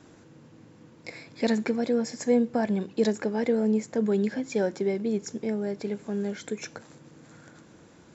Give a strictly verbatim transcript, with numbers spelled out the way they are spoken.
я разговаривала со своим парнем и разговаривала не с тобой не хотела тебя обидеть смелая телефонная штучка